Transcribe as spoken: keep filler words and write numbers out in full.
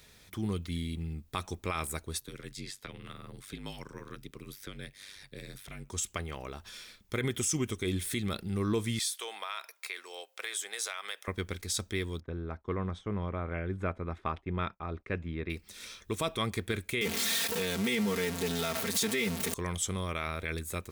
Uno di Paco Plaza, questo è il regista, una, un film horror di produzione eh, franco-spagnola. Premetto subito che il film non l'ho visto, ma che l'ho preso in esame proprio perché sapevo della colonna sonora realizzata da Fatima Al-Qadiri. L'ho fatto anche perché eh, memore della precedente colonna sonora realizzata